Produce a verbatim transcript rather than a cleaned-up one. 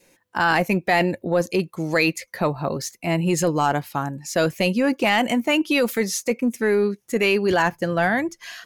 Uh, I think Ben was a great co-host, and he's a lot of fun. So thank you again. And thank you for sticking through today. We laughed and learned.